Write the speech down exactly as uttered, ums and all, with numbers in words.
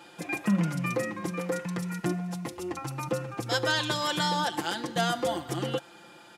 Baba lọ́wọ́lọ́wọ́ là ń dá mọ̀ràn.